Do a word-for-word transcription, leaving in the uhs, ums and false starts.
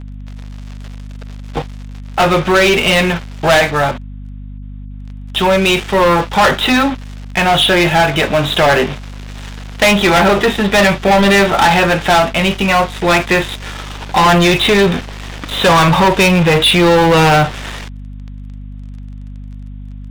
of a braid-in rag rub. Join me for part two, and I'll show you how to get one started. Thank you. I hope this has been informative. I haven't found anything else like this on YouTube, so I'm hoping that you'll uh,